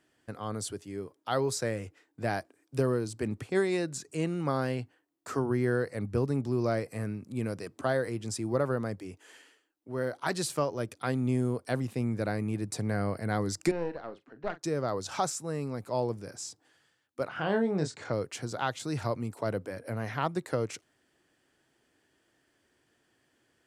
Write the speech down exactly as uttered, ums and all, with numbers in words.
and honest with you, I will say that there has been periods in my career and building Blue Light and, you know, the prior agency, whatever it might be, where I just felt like I knew everything that I needed to know, and I was good, I was productive, I was hustling, like all of this. But hiring this coach has actually helped me quite a bit. And I had the coach